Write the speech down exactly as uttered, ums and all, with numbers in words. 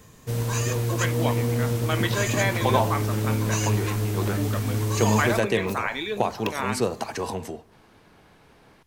กูเป็นห่วงมึงนะมันไม่ใช่แค่ในเรื่องความสัมพันธ์แบบ方圆有对，这门会在店门口挂出了红色的打折横幅。